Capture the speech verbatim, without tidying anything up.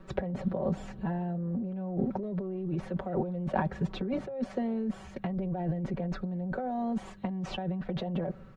principles. Um, you know, globally, we support women's access to resources, ending violence against women and girls, and striving for gender